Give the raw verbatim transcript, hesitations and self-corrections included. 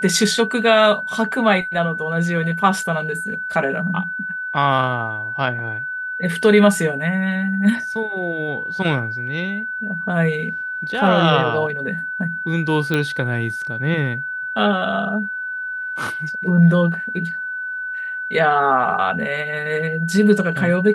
て主食が白米なのと同じようにパスタなんですよ、彼らの。あ、ああ、はいはい。え太りますよね。そう、そうなんですね。はい。じカロリーの量がゃあ、多いので。はい、運動するしかないですかね。ああ、運動。いやーねー、ジムとか通はい。うべき